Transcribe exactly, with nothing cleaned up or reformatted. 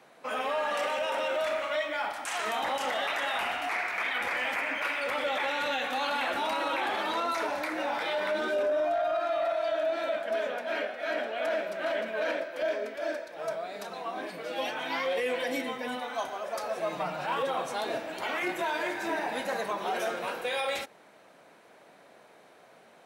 No, no, no, no, venga. No, venga. Un cañito, un cañito. ¡Avisa, avisa! ¡Avisa de familia!